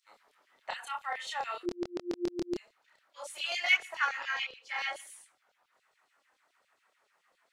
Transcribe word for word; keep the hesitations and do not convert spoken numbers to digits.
That's all for our show. We'll see you next time, I H S.